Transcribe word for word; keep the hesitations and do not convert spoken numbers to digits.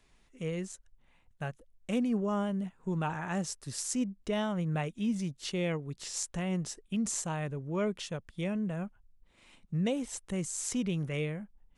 is that anyone whom I ask to sit down in my easy chair which stands inside the workshop yonder may stay sitting there